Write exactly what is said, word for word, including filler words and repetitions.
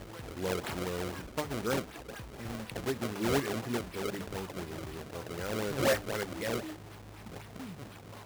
low to low. It's fucking great. Mm-hmm. It's like this weird, intimate, dirty place movie or something. I don't know if that's what it gets.